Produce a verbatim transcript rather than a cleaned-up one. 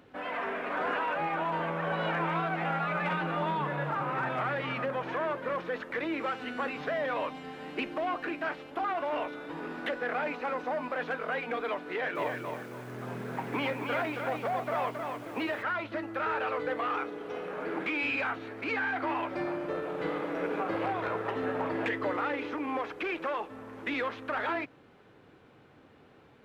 ¡Ay de vosotros, escribas y fariseos! ¡Hipócritas todos! ¡Que cerráis a los hombres el reino de los cielos! ¡Ni entráis vosotros, ni dejáis entrar a los demás! ¡Guías ciegos! ¡Que coláis un mosquito y os tragáis